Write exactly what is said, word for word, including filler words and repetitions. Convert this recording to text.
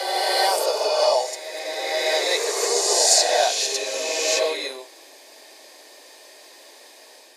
path of the belt and make a crude little sketch to show you